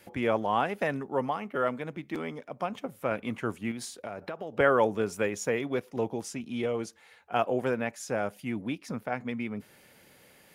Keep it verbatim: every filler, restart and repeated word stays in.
Be Alive. And reminder, I'm going to be doing a bunch of uh, interviews, uh, double-barreled, as they say, with local C E Os uh, over the next uh, few weeks. In fact, maybe even